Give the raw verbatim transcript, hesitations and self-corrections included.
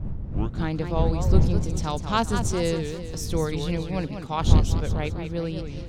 kind of always looking to tell positive stories. You know, we want to be cautious, but right, we really